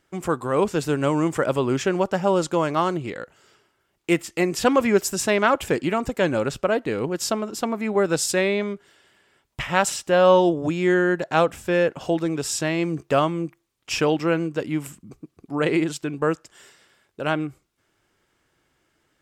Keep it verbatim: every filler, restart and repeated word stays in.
room for growth? Is there no room for evolution? What the hell is going on here? It's and some of you, it's the same outfit. You don't think I noticed, but I do. It's some of the, some of you wear the same pastel weird outfit, holding the same dumb children that you've raised and birthed. That I'm.